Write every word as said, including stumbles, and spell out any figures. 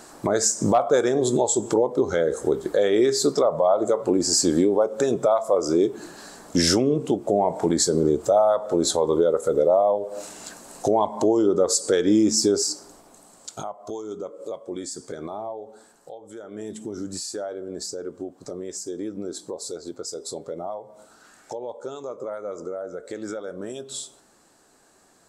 mas bateremos nosso próprio recorde. É esse o trabalho que a Polícia Civil vai tentar fazer junto com a Polícia Militar, a Polícia Rodoviária Federal, com apoio das perícias, apoio da, da Polícia Penal, obviamente com o Judiciário e o Ministério Público também inserido nesse processo de persecução penal, colocando atrás das grades aqueles elementos